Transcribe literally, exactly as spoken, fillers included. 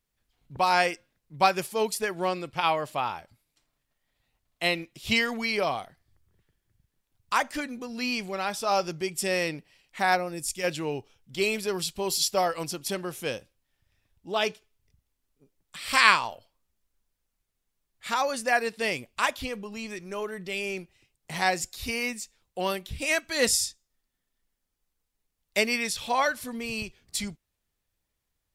by by the folks that run the Power Five. And here we are. I couldn't believe when I saw the Big Ten had on its schedule games that were supposed to start on September fifth. Like, how? How is that a thing? I can't believe that Notre Dame has kids on campus. And it is hard for me to